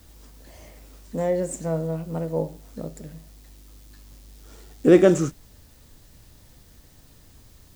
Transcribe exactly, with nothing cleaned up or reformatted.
No, yo se lo amargó l'altre. Era que ens ho